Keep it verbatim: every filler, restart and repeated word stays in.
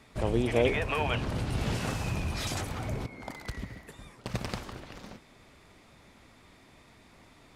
Leave out. Get moving.